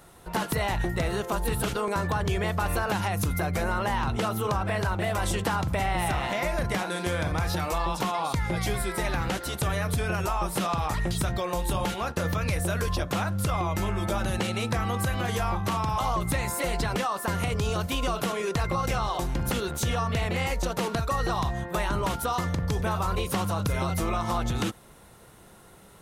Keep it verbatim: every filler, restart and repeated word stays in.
他在但是发展速度硬怪，女美把杀了海素质跟上来，要做老板上班勿许搭班。上海个嗲囡囡卖相老好，就算再冷个天照样穿了老少。十角龙种个头发颜色乱七八糟，马路高头人人讲侬真个要傲。哦，再三强调，上海人要低调中有得高调，做事体要慢慢叫懂得高潮，勿像老早股票房地炒炒都要做了好就是。